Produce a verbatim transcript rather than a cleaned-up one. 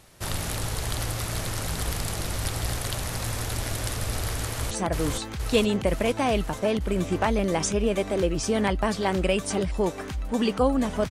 Sardus, quien interpreta el papel principal en la serie de televisión Al Pass Land Rachel Hook, publicó una foto